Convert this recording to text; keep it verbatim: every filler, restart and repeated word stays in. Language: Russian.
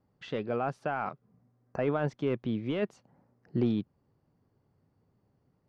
все голоса. Тайванский певец Ли